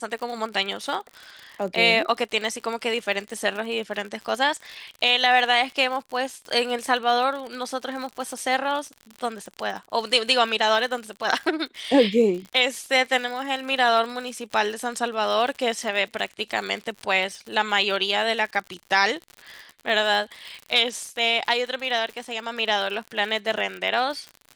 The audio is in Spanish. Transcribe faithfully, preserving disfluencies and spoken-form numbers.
bastante como montañoso, Ok. eh, o que tiene así como que diferentes cerros y diferentes cosas. Eh, la verdad es que hemos puesto, en El Salvador, nosotros hemos puesto cerros donde se pueda, o di- digo, miradores donde se pueda. Ok. Este, tenemos el mirador municipal de San Salvador, que se ve prácticamente pues la mayoría de la capital, ¿verdad? Este, hay otro mirador que se llama Mirador Los Planes de Renderos.